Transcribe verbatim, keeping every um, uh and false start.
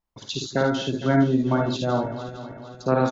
wciskają się głębiej w moje ciało, coraz